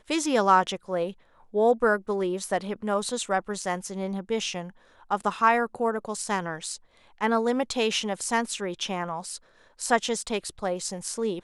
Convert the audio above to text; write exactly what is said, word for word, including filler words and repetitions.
Physiologically, Wolberg believes that hypnosis represents an inhibition of the higher cortical centers and a limitation of sensory channels, such as takes place in sleep.